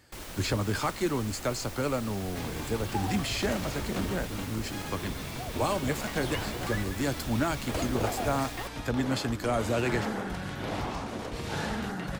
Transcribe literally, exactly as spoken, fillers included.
ושהמדריכה כאילו ניסתה לספר לנו זה, ואתם יודעים שם, אז כן, אני יודע, אני של דברים. וואו, מאיפה אתה יודע? גם יודעת תמונה, כי כאילו רצתה, תמיד מה שנקרא, זה הרגע.